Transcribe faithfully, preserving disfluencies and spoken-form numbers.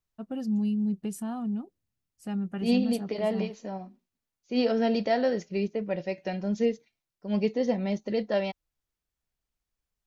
No, pero es muy, muy pesado, ¿no? O sea, me parece Sí, demasiado literal pesado. eso. Sí, o sea, literal lo describiste perfecto. Entonces, como que este semestre todavía